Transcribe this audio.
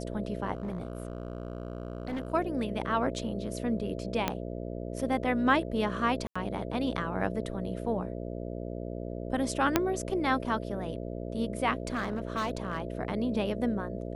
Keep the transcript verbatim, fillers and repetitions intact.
next twenty-five minutes. And accordingly, the hour changes from day to day, so that there might be a high tide at any hour of the twenty-four. But astronomers can now calculate the exact time of high tide for any day of the month